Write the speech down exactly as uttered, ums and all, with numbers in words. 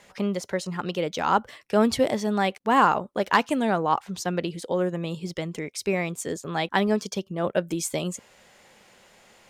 can this person help me get a job? Go into it as in like, wow, like I can learn a lot from somebody who's older than me, who's been through experiences, and like I'm going to take note of these things.